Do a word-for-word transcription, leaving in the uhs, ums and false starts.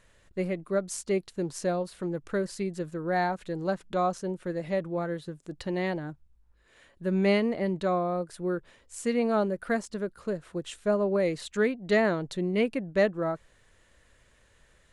They had grub-staked themselves from the proceeds of the raft and left Dawson for the headwaters of the Tanana. The men and dogs were sitting on the crest of a cliff which fell away straight down to naked bedrock.